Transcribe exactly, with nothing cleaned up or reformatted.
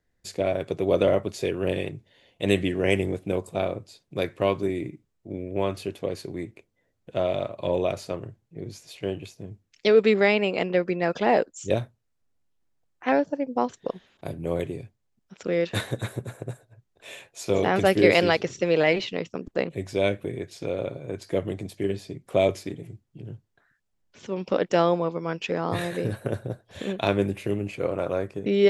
sky, but the weather app would say rain, and it'd be raining with no clouds, like probably once or twice a week, uh, all last summer. It was the strangest thing. It would be raining and there would be no clouds. Yeah, How is that even possible? I have no idea. That's weird. So Sounds like you're in conspiracies, like a simulation or something. exactly. It's uh, it's government conspiracy, cloud seeding, you know. Someone put a dome over Montreal, maybe. I'm in the Truman Show and I like it. Yeah.